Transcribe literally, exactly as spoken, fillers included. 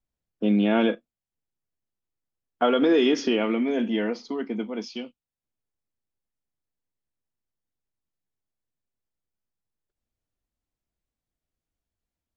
Genial. Háblame de ese, háblame del The Eras Tour, ¿qué te pareció?